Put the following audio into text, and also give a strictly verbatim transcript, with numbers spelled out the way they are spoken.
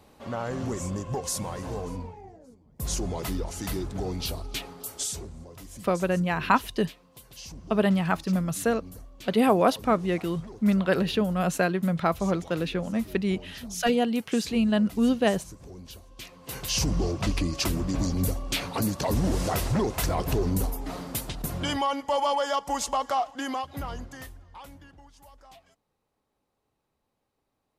Nice. When me bust my gun, somebody have to get gunshot. For hvordan jeg har haft det, og hvordan jeg har haft det med mig selv. Og det har jo også påvirket mine relationer, og særligt med parforholdsrelation, ikke? Fordi så er jeg lige pludselig en eller anden udvask.